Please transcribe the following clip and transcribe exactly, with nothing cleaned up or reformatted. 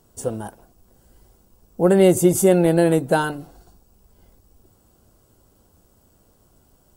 சொன்னார். உடனே சிஷ்யன் என்ன நினைத்தான்?